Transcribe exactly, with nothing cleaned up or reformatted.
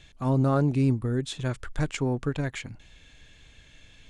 All non-game birds should have perpetual protection.